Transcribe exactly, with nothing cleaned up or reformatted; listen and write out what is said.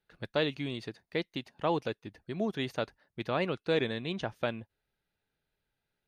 metallküünised, ketid, raudlatid või muud riistad, mida ainult tõeline ninja-fänn